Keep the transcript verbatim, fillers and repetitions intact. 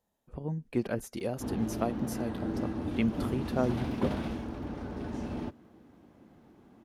Die Bevölkerung gilt als die erste im zweiten Zeitalter, dem Treta Yuga.